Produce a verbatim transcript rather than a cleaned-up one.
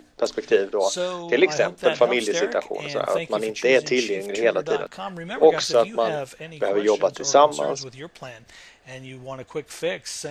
perspektiv då, till exempel familjesituation, så att man inte är tillgänglig hela tiden. Också att man behöver jobba tillsammans.